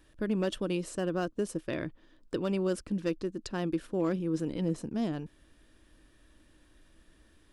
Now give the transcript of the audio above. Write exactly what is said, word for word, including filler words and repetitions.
pretty much what he said about this affair, that when he was convicted the time before, he was an innocent man.